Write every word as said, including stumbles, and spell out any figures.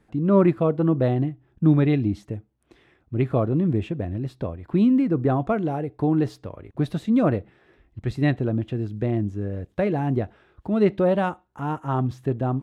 non ricordano bene numeri e liste, ricordano invece bene le storie. Quindi dobbiamo parlare con le storie. Questo signore, il presidente della Mercedes-Benz Thailandia, come ho detto, era a Amsterdam